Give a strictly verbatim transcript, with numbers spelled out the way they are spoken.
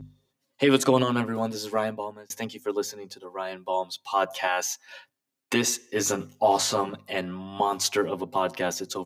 Hey, what's going on, everyone? This is Ryan Balmes. Thank you for listening to the Ryan Balmes podcast. This is an awesome and monster of a podcast. It's over